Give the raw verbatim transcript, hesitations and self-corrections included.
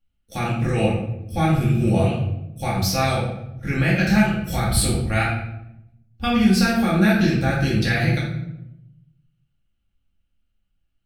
ความโกรธความหึงหวงความเศร้าหรือแม้กระทั่งความสุขครับภาพยนตร์สร้างความน่าตื่นตาตื่นใจให้กับ